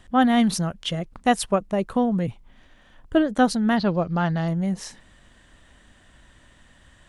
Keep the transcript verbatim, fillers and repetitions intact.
My name's not Jack, that's what they call me. But it doesn't matter what my name is.